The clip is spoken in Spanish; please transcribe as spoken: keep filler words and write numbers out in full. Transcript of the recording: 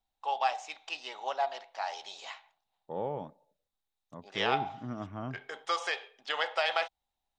como para decir que llegó la mercadería. Oh, ok. ¿Ya? Ajá. Entonces, yo me estaba imaginando